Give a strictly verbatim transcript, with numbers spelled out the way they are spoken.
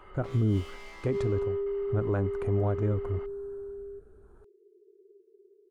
That moved, gaped a little, and at length came widely open.